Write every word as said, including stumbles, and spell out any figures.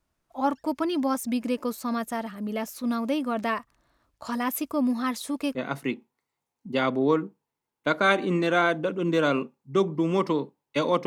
अर्को पनि बस बिग्रेको समाचार हामीलाई सुनाउँदै गर्दा खलासीको मुहार सुकेको e Afrique, Jabuwol, Dakar Innera Dadondiral, Dogdu Moto, e Oto